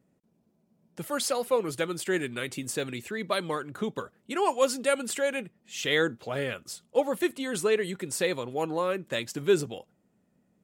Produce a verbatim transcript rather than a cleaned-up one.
The first cell phone was demonstrated in nineteen seventy-three by Martin Cooper. You know what wasn't demonstrated? Shared plans. Over fifty years later, you can save on one line thanks to Visible.